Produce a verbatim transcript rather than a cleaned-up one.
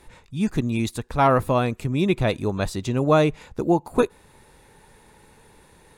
you can use to clarify and communicate your message in a way that will quick